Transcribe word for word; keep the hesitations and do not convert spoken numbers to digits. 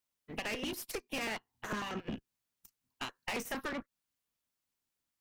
but I used to get, um, I suffered